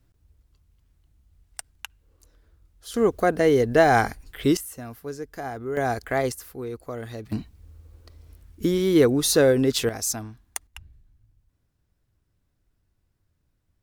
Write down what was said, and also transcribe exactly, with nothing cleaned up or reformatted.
Sor kwadaa yɛ da a Christianfo dze kaa ber a Christfo rekɔr heaven. Iyi yɛ wusɔr n'ekyir asɛm.